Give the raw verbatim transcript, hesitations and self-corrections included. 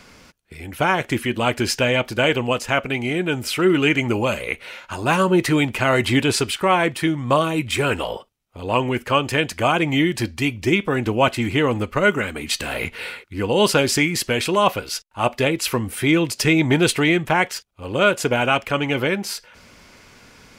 In fact, if you'd like to stay up to date on what's happening in and through Leading the Way, allow me to encourage you to subscribe to My Journal. Along with content guiding you to dig deeper into what you hear on the program each day, you'll also see special offers, updates from field team ministry impacts, alerts about upcoming events,